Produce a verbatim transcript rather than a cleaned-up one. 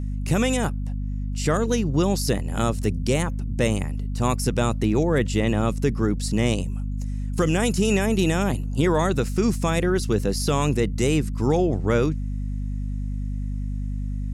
Coming up, Charlie Wilson of the Gap Band talks about the origin of the group's name. From nineteen ninety-nine, here are the Foo Fighters with a song that Dave Grohl wrote.